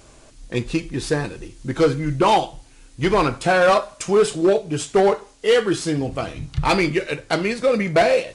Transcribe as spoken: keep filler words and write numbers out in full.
and keep your sanity. Because if you don't, you're going to tear up, twist, warp, distort every single thing. I mean, I mean, it's going to be bad.